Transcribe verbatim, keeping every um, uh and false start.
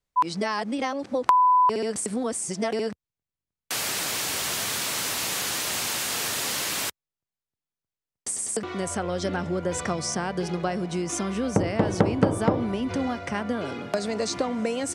Nessa loja na Rua das Calçadas, no bairro de São José, as vendas aumentam a cada ano. As vendas estão bem